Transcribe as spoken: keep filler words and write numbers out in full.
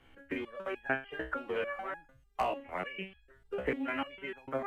Escriure paisatges que ordenaven el revés. De fer un anàlisi del